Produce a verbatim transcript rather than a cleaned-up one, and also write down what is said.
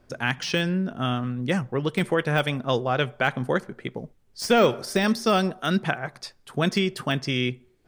action. Um, yeah, we're looking forward to having a lot of back and forth with people. So Samsung Unpacked twenty twenty